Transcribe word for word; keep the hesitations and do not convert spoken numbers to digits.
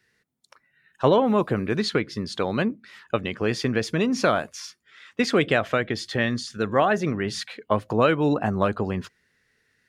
Hello and welcome to this week's instalment of Nucleus Investment Insights. This week our focus turns to the rising risk of global and local inflation.